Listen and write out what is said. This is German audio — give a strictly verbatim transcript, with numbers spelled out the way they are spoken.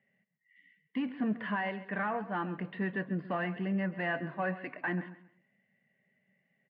Die zum Teil grausam getöteten Säuglinge werden häufig einfach